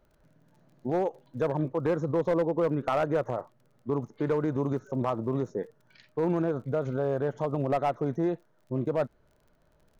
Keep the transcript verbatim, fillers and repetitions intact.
वो जब हमको डेढ़ से दो सौ लोगों को निकाला गया था दुर्ग पीडब्ल्यूडी दुर्ग संभाग दुर्ग से, तो उन्होंने दस रेस्ट हाउस में मुलाकात हुई थी। उनके बाद